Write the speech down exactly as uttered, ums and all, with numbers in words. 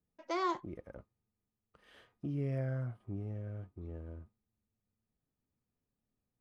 that. Yeah. Yeah, yeah, yeah.